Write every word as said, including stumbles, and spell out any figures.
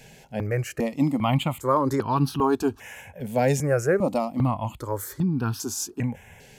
ein Mensch, der in Gemeinschaft war. Und die Ordensleute weisen ja selber da immer auch darauf hin, dass es im